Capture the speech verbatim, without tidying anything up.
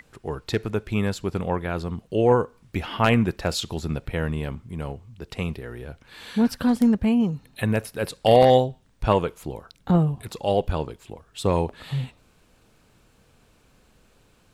or tip of the penis with an orgasm, or behind the testicles in the perineum, you know, the taint area. What's causing the pain? And that's that's all pelvic floor. Oh. It's all pelvic floor. So